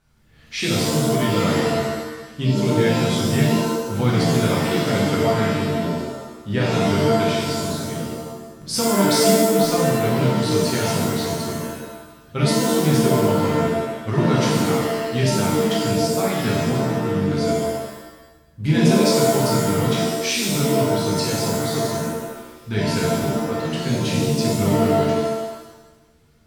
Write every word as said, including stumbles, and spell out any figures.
Și răspunsul liberal. Introducând acest subiect, voi răspunde la fiecare întrebare din grup. Iată întrebările și răspunsurile. Să mă rog singur sau împreună cu soția sau cu soțul? Răspunsul este următorul. Rugăciunea este atunci când stai de vorbă cu Dumnezeu. Bineînțeles că poți să te rogi și împreună cu soția sau cu soțul. De exemplu, atunci când citiți împreună rugăciune.